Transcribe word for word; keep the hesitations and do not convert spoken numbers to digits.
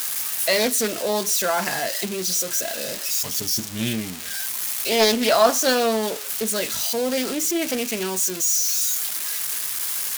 And it's an old straw hat, and he just looks at it. What does it mean? And he also is, like, holding... Let me see if anything else is...